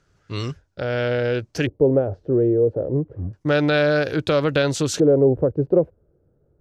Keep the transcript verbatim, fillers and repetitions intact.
Mm. Eh, triple mastery och så. Mm. Mm. Men eh, utöver den så skulle jag nog faktiskt dra